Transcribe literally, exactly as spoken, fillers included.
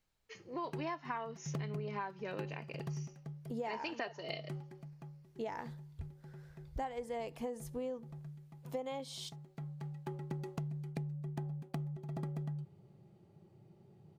Well, we have house and we have Yellow Jackets. Yeah. I think that's it. Yeah. That is it, because we finished